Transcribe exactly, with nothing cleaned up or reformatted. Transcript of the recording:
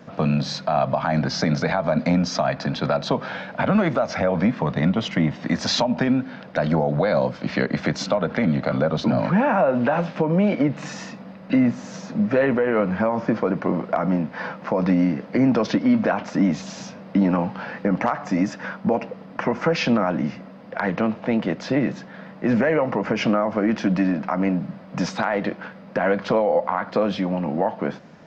happens uh, behind the scenes. They have an insight into that. So I don't know if that's healthy for the industry. If it's something that you are aware of, if, you're, if it's not a thing, you can let us know. Well, that's, for me, it's, it's very, very unhealthy for the, I mean, for the industry, if that is, you know, in practice. But professionally, I don't think it is. It's very unprofessional for you to, I mean, decide director or actors you want to work with.